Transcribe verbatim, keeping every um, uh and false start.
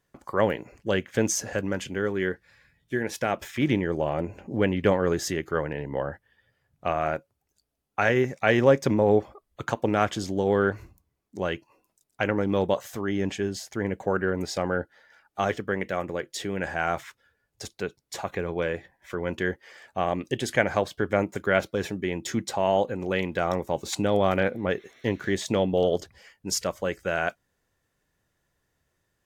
growing. Like Vince had mentioned earlier, you're going to stop feeding your lawn when you don't really see it growing anymore. Uh, I I like to mow a couple notches lower. Like I normally mow about three inches, three and a quarter in the summer. I like to bring it down to like two and a half just to tuck it away for winter. Um, it just kind of helps prevent the grass blades from being too tall and laying down with all the snow on it. It might increase snow mold and stuff like that.